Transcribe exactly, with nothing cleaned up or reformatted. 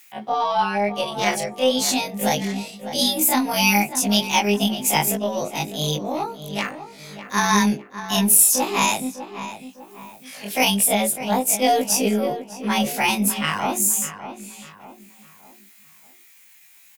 a bar, getting reservations, like being somewhere to make everything accessible and able. Yeah. Um, instead, Frank says, let's go to my friend's house.